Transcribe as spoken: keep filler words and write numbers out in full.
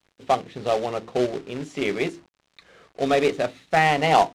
the functions I want to call in series, or maybe it's a fan out